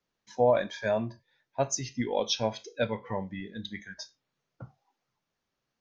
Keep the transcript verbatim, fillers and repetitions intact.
vor entfernt hat sich die Ortschaft Abercrombie entwickelt.